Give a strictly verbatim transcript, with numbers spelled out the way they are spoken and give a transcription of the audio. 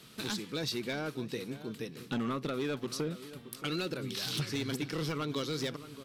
possible, així que content, content. En una altra vida, potser? En una altra vida. Sí, m'estic reservant coses ja